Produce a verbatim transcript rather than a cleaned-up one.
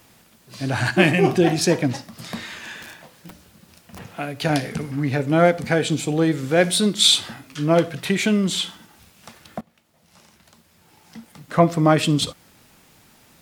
and in thirty seconds. Okay, we have no applications for leave of absence, no petitions, confirmations